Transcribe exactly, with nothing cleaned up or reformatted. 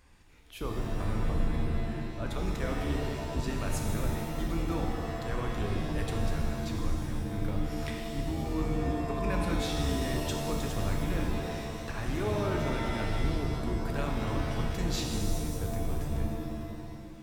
추억을 나누는 것. 아, 전 개혁이 이제 맞습니다. 이분도 개혁의 애청자가 진 것 같아요. 그러니까 이분 황남선 씨의 첫 번째 전화기는 다이얼 전화기가 아니고 그 다음 나온 버튼 시기였던 것 같은데